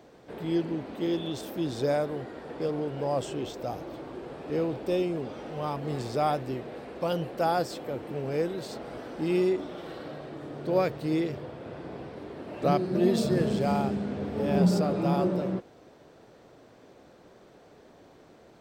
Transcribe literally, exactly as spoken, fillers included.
aquilo que eles fizeram pelo nosso Estado. Eu tenho uma amizade fantástica com eles e estou aqui para prestigiar essa data.